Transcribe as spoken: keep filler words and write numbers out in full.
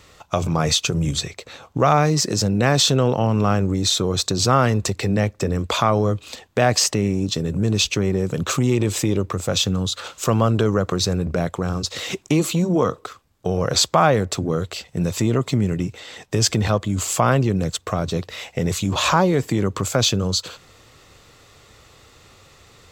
of Maestro Music. Rise is a national online resource designed to connect and empower backstage and administrative and creative theater professionals from underrepresented backgrounds. If you work or aspire to work in the theater community, this can help you find your next project. And if you hire theater professionals,